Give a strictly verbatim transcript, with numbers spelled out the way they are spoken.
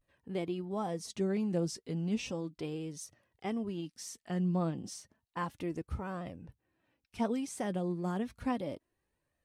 that he was during those initial days and weeks and months after the crime. Kelly said a lot of credit